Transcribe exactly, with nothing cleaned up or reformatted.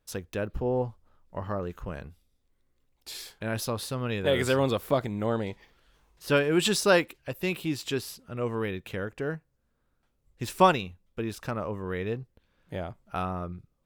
It's like Deadpool or Harley Quinn. And I saw so many of those. Yeah, because everyone's a fucking normie. So it was just like, I think he's just an overrated character. He's funny, but he's kind of overrated. Yeah. Um,